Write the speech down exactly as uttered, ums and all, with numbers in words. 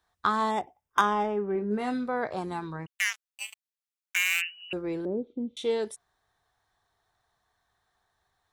I I remember and I'm re- the relationships